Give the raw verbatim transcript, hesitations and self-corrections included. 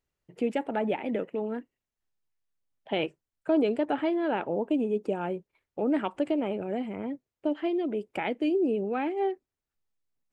chưa chắc tao đã giải được luôn á. Thiệt, có những cái tao thấy nó là ủa cái gì vậy trời, ủa nó học tới cái này rồi đó hả, tao thấy nó bị cải tiến nhiều quá á.